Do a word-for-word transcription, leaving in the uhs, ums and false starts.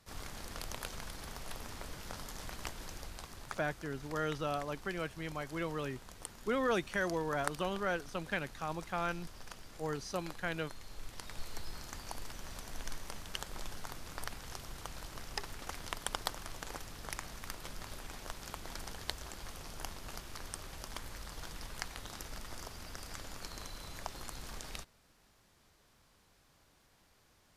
factors, whereas uh, like pretty much me and Mike, we don't really, we don't really care where we're at as long as we're at some kind of Comic-Con or some kind of.